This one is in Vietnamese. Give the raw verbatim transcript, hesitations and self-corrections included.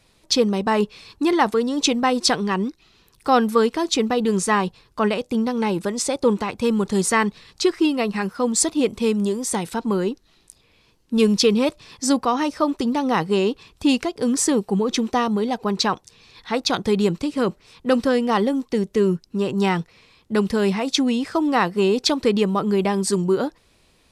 trên máy bay, nhất là với những chuyến bay chặng ngắn. Còn với các chuyến bay đường dài, có lẽ tính năng này vẫn sẽ tồn tại thêm một thời gian trước khi ngành hàng không xuất hiện thêm những giải pháp mới. Nhưng trên hết, dù có hay không tính năng ngả ghế, thì cách ứng xử của mỗi chúng ta mới là quan trọng. Hãy chọn thời điểm thích hợp, đồng thời ngả lưng từ từ, nhẹ nhàng. Đồng thời hãy chú ý không ngả ghế trong thời điểm mọi người đang dùng bữa.